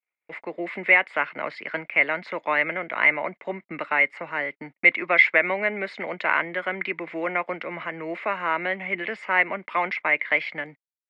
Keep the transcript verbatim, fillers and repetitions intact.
aufgerufen, Wertsachen aus ihren Kellern zu räumen und Eimer und Pumpen bereitzuhalten. Mit Überschwemmungen müssen unter anderem die Bewohner rund um Hannover, Hameln, Hildesheim und Braunschweig rechnen.